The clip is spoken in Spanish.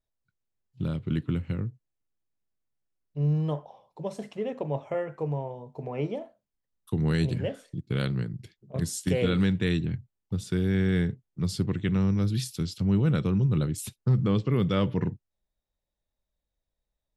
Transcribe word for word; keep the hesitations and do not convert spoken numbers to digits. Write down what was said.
la película Her. No. ¿Cómo se escribe? ¿Como her, como, como ella? Como ¿En ella, inglés? literalmente. Es Ok. literalmente ella. No sé, no sé por qué no la has visto. Está muy buena, todo el mundo la ha visto. No hemos preguntado por